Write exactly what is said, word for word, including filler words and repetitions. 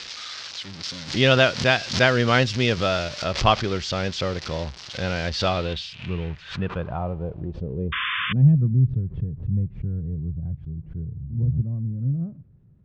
It's really sad. You know, that that that reminds me of a, a popular science article, and I, I saw this little snippet out of it recently. And I had to research it to make sure it was actually true. Was it on the internet?